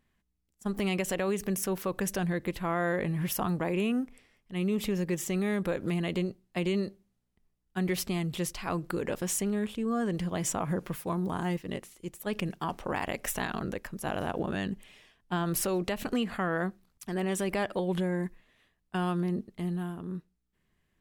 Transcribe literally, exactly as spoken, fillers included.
something, I guess I'd always been so focused on her guitar and her songwriting, and I knew she was a good singer, but man, I didn't, I didn't understand just how good of a singer she was until I saw her perform live, and it's, it's like an operatic sound that comes out of that woman. Um, so definitely her. And then as I got older, um, and, and, um,